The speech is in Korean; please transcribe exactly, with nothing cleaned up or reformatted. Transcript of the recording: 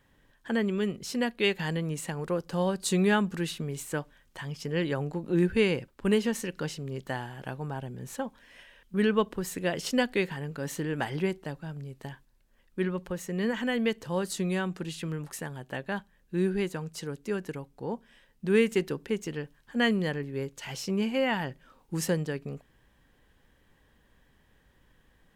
하나님은 신학교에 가는 이상으로 더 중요한 부르심이 있어 당신을 영국 의회에 보내셨을 것입니다. 라고 말하면서 윌버포스가 신학교에 가는 것을 만류했다고 합니다. 윌버포스는 하나님의 더 중요한 부르심을 묵상하다가 의회 정치로 뛰어들었고 노예제도 폐지를 하나님 나라를 위해 자신이 해야 할 우선적인